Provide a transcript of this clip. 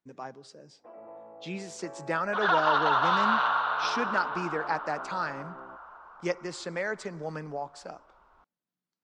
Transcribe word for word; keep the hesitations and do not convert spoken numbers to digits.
the Bible says. Jesus sits down at a well where women should not be there at that time, yet this Samaritan woman walks up.